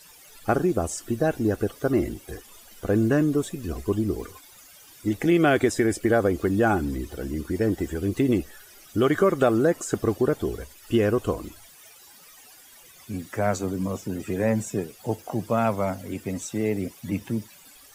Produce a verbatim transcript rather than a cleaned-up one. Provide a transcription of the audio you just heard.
arriva a sfidarli apertamente, prendendosi gioco di loro. Il clima che si respirava in quegli anni tra gli inquirenti fiorentini lo ricorda l'ex procuratore Piero Toni. Il caso del mostro di Firenze occupava i pensieri di tutti